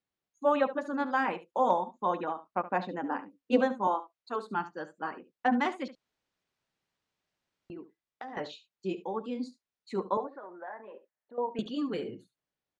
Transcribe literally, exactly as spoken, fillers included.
for your personal life or for your professional life, even for Toastmasters life. A message you urge the audience to also learn it to begin with.